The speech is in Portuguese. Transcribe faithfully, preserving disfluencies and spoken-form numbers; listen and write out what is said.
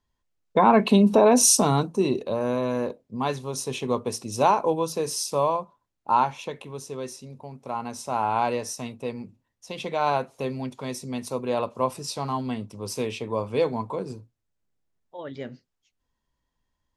Cara, que interessante. É, mas você chegou a pesquisar ou você só acha que você vai se encontrar nessa área sem ter, sem chegar a ter muito conhecimento sobre ela profissionalmente? Você chegou a ver alguma coisa? Olha.